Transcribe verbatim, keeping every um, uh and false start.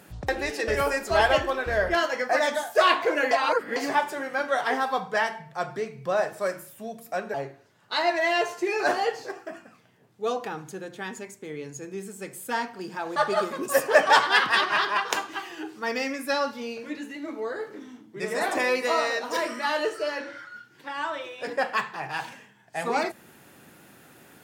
That bitch and it sits right up under there. Yeah, like a fucking sock under there. You have to remember, I have a back, a big butt, so it swoops under. I, I have an ass too, bitch. Welcome to the trans experience, and this is exactly how it begins. My name is L G. Wait, does it even work? This yeah. is Taden. Oh, hi, Madison. Callie. And so we...